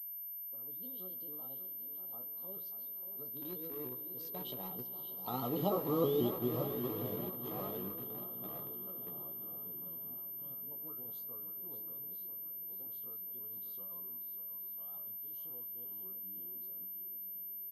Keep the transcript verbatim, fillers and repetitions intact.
Well, we usually do like our post-review discussion. Uh, we haven't really, we haven't really had time. What we're going to start doing is we're going to start doing some uh, additional game reviews and